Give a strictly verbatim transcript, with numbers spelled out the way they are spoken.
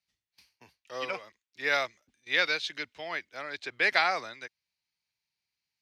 You know? Oh, um, yeah, yeah, that's a good point. I don't it's a big island.